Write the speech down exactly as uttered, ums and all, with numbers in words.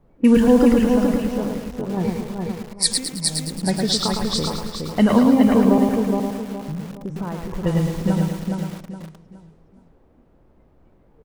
He would hold it before the people, microscopically, and only and only decide to put it in.